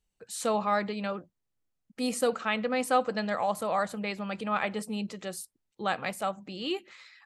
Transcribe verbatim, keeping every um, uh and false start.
so hard to, you know, be so kind to myself, but then there also are some days when I'm like, you know what, I just need to just let myself be.